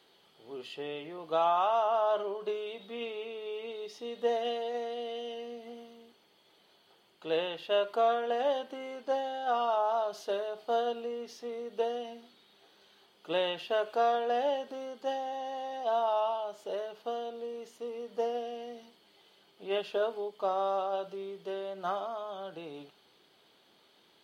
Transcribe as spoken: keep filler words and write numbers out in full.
ಉಷೆಯುಗಾರುಡಿ ಬೀಸಿದೆ, ಕ್ಲೇಶ ಕಳೆದಿದೆ, ಆಸೆ ಫಲಿಸಿದೆ. ಕ್ಲೇಶ ಕಳೆದಿದೆ, ಆಸೆ ಫಲಿಸಿದೆ. ಯಶವು ಕಾದಿದೆ ನಾಡಿ